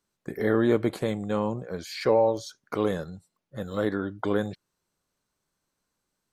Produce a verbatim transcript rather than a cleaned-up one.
The area became known as Shaw's Glen and later Glen.